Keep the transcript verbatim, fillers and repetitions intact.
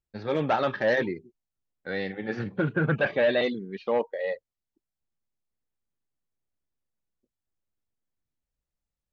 بالنسبه لهم ده عالم خيالي. يعني بالنسبه لهم ده خيال علمي مش واقع يعني.